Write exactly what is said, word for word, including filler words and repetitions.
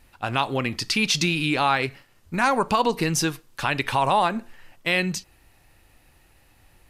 uh, not wanting to teach D E I. Now Republicans have kind of caught on, and